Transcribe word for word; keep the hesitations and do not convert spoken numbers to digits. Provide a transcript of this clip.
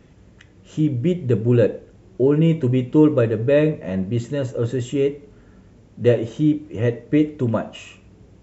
he bit the bullet only to be told by the bank and business associate that he had paid too much